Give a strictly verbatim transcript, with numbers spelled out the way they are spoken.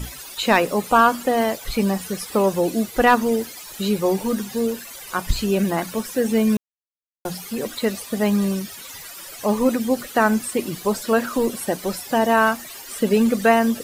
Čaj o páté přinese stolovou úpravu, živou hudbu a příjemné posezení, občerstvení. O hudbu k tanci i poslechu se postará swing band